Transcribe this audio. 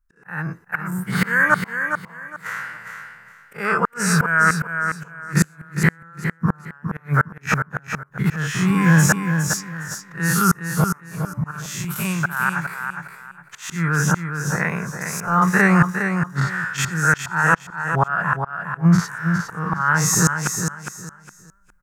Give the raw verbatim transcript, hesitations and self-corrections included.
And, and it was very, very, because she is, this was, this was, when she came back, she was, she was saying something, something, she was like, I, I, what, what, my sister,